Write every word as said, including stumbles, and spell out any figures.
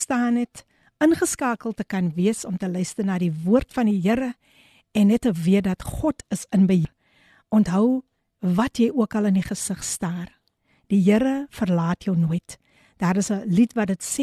staan het, ingeskakel te kan wees om te luister na die woord van die Here en net te weet dat God is in beheer. Onthou wat jy ook al in die gesig staar. Die Here verlaat jou nooit. Daar is 'n lied wat dit sê.